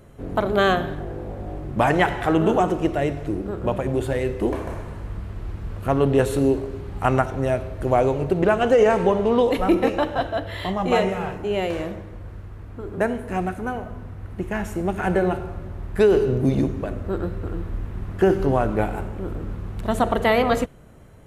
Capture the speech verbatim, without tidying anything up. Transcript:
Pernah. Banyak. Kalau dulu waktu kita itu, hmm. bapak ibu saya itu, kalau dia suruh anaknya ke warung itu bilang aja ya, bon dulu nanti mama bayar. Iya, iya. Dan karena kenal dikasih, maka adalah keguyuban, kekeluargaan. Rasa percaya masih